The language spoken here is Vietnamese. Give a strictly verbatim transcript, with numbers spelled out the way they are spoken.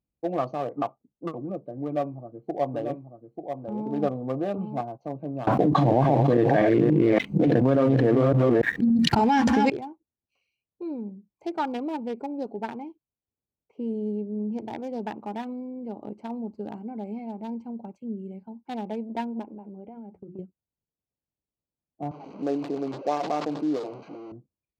Cũng làm sao để đọc đúng được cái nguyên âm hoặc là cái phụ âm đấy, hoặc là cái phụ âm đấy. Bây giờ mình mới biết là trong thanh nhạc cũng có học về cái những cái nguyên âm như thế luôn rồi. Có mà, thú vị á. Ừm, thế còn nếu mà về công việc của bạn ấy, thì hiện tại bây giờ bạn có đang, kiểu, ở trong một dự án nào đấy hay là đang trong quá trình gì đấy không? Hay là đây đang bạn bạn mới đang là thử việc? À, mình thì mình qua ba công ty rồi, ừm.